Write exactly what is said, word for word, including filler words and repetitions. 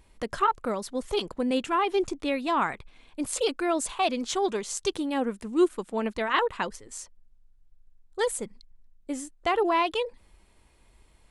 the cop girls will think when they drive into their yard and see a girl's head and shoulders sticking out of the roof of one of their outhouses. Listen, is that a wagon?